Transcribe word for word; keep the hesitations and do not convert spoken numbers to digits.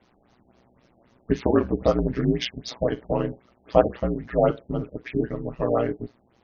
Before the battle had reached its high point, five hundred tribesmen appeared on the horizon.